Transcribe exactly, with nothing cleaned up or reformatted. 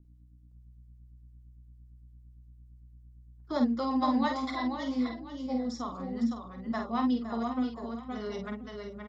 ส่วนตัวมองว่าถ้ามีครูสอนแบบว่ามีโคชประกบเลยมัน